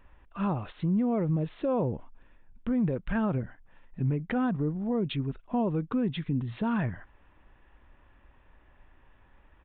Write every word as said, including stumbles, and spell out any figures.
Ah, Señor of my soul, bring that powder, and may God reward you with all the good you can desire."